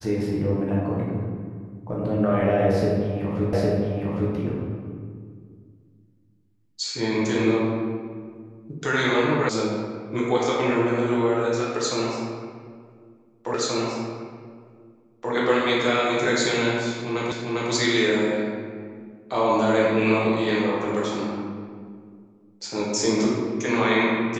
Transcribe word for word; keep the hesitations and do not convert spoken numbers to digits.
así decirlo, melancólico, cuando no era ese mi objetivo, ese mi objetivo. Sí, entiendo. Pero igual me parece, me cuesta ponerme en el lugar de esas personas, personas, porque para mí cada interacción es una, una posibilidad de ahondar en uno y en la otra persona. O sea, siento que no hay un